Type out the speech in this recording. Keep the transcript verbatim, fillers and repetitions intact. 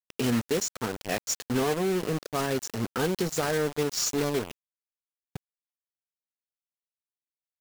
in this context normally implies an undesirable slowing.